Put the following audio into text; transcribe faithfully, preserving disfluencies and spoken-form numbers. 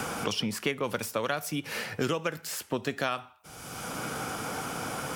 Roszyńskiego w restauracji Robert spotyka